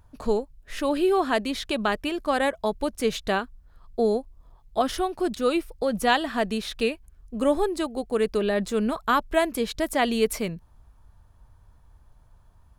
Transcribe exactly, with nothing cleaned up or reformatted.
অসংখ্য সহীহ হাদিসকে বাতিল করার অপচেষ্টা ও অসংখ্য যঈফ ও জাল হাদিসকে গ্রহণযোগ্য করে তোলার জন্য আপ্রাণ চেষ্টা চালিয়েছেন।